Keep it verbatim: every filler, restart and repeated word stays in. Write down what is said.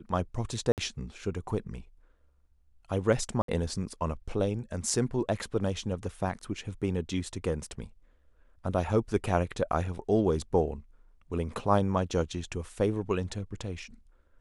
my protestations should acquit me. I rest my innocence on a plain and simple explanation of the facts which have been adduced against me, and I hope the character I have always borne will incline my judges to a favourable interpretation,